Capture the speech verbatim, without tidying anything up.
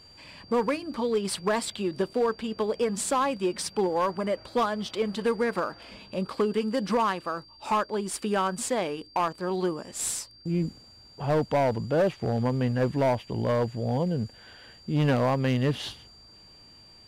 Marine police rescued the four people inside the Explorer when it plunged into the river, including the driver, Hartley's fiancé, Arthur Lewis. You hope all the best for them. I mean, they've lost a loved one, and, you know, I mean, it's